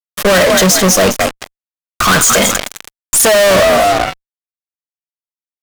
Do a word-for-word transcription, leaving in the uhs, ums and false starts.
before it just was like constant. So